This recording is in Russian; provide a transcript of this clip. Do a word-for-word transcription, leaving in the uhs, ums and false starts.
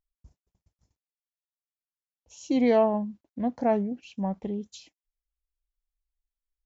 сериал на краю смотреть